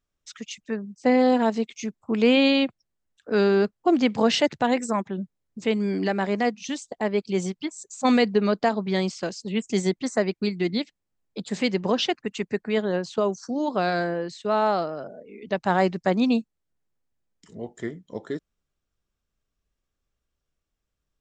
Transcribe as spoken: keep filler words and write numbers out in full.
Ce que tu peux faire avec du poulet, euh, comme des brochettes par exemple. Fais une- la marinade juste avec les épices, sans mettre de motard ou bien une sauce. Juste les épices avec huile d'olive. Et tu fais des brochettes que tu peux cuire euh, soit au four, euh, soit euh, d'appareil de panini. Ok, ok.